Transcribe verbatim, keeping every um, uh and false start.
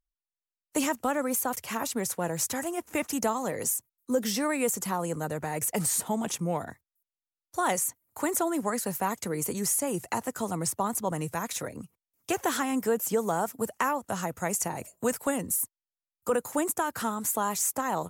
They have buttery soft cashmere sweaters starting at fifty dollars, luxurious Italian leather bags, and so much more. Plus, Quince only works with factories that use safe, ethical, and responsible manufacturing. Get the high-end goods you'll love without the high price tag with Quince. Go to quince.com slash style